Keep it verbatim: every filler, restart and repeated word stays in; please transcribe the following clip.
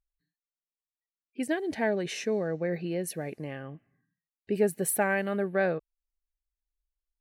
He's not entirely sure where he is right now, because the sign on the road